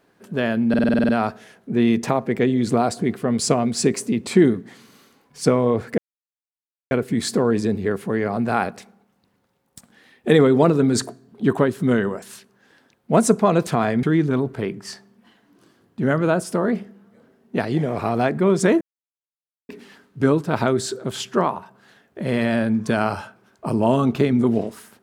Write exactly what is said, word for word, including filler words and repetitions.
than uh, the topic I used last week from Psalm sixty-two. So got a few stories in here for you on that. Anyway, one of them is you're quite familiar with. Once upon a time, three little pigs. Do you remember that story? Yeah, you know how that goes, eh? Built a house of straw, and uh, along came the wolf.